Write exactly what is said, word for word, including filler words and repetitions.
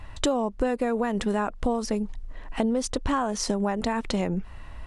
Still Burgo went without pausing, and Mister Palliser went after him.